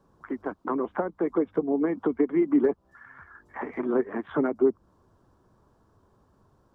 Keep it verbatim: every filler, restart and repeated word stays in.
nonostante questo momento terribile, eh, sono a due